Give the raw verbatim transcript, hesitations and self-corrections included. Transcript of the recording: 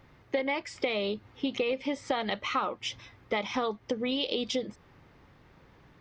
The next day, he gave his son a pouch that held three ancient